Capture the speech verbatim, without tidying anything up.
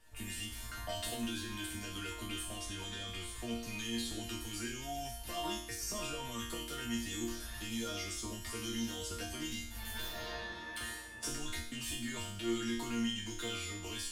Musique. En trente-deuxième de finale de la Coupe de France, les Lyonnais de Fontenay seront opposés au Paris Saint-Germain. Quant à la météo, les nuages seront prédominants cet après-midi. C'est donc une figure de l'économie du bocage bressuis.